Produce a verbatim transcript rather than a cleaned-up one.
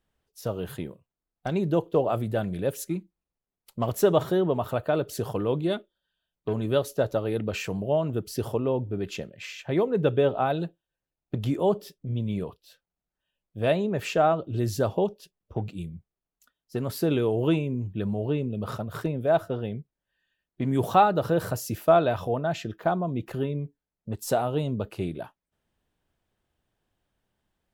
צריך עיון. אני דוקטור אבידן מילבסקי, מרצה בכיר במחלקה לפסיכולוגיה באוניברסיטת אריאל בשומרון ופסיכולוג בבית שמש. היום נדבר על פגיעות מיניות, והאם אפשר לזהות פוגעים. זה נושא להורים, למורים, למחנכים ואחרים, במיוחד אחרי חשיפה לאחרונה של כמה מקרים מצערים בקהילה.